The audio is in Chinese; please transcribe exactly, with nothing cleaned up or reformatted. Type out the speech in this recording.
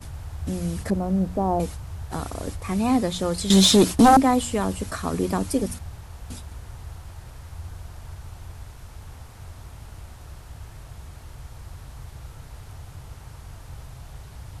嗯，可能你在呃谈恋爱的时候，其实是应该需要去考虑到这个。